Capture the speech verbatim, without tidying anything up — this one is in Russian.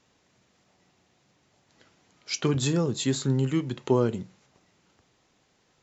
что делать если не любит парень